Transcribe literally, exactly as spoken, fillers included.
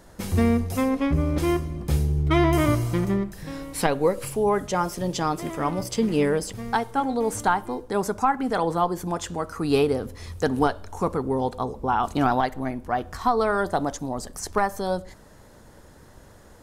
So I worked for Johnson and Johnson for almost ten years. I felt a little stifled. There was a part of me that was always much more creative than what the corporate world allowed. You know, I liked wearing bright colors, I much more was expressive.